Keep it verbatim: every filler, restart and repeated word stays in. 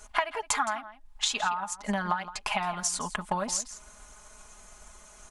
Had a good time?" she asked in a light, careless sort of voice.